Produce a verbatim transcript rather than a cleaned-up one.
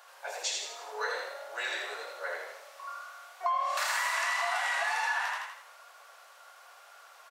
I think she's great, really, really great.